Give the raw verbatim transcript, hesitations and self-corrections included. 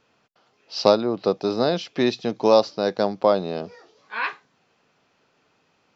салют а ты знаешь песню классная компания